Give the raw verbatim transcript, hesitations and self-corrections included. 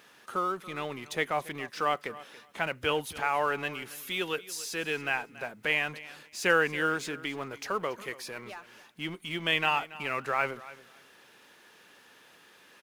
curve, you know, when you take off in your truck, it kind of builds power and then you feel it sit in that, that band. Sarah, in yours, it'd be when the turbo kicks in. You, you may not, you know, drive it